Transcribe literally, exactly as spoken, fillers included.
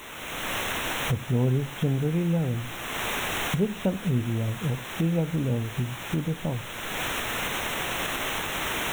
The floor is generally level, with some areas of irregularity to the south.